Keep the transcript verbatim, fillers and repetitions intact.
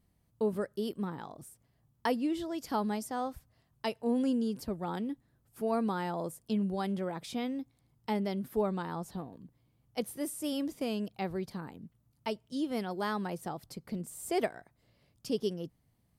over eight miles. I usually tell myself I only need to run four miles in one direction and then four miles home. It's the same thing every time. I even allow myself to consider taking a